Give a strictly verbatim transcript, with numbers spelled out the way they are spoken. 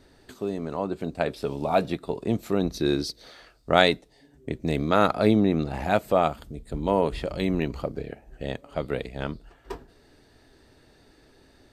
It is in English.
and all different types of logical inferences, right?